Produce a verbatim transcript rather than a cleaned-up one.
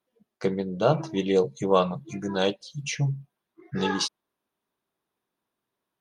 Комендант велел Ивану Игнатьичу навести